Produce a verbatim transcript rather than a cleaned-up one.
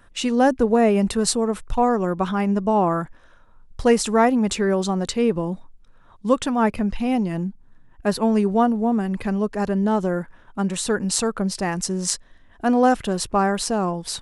She led the way into a sort of parlor behind the bar, placed writing materials on the table, looked at my companion, as only one woman can look at another under certain circumstances, and left us by ourselves.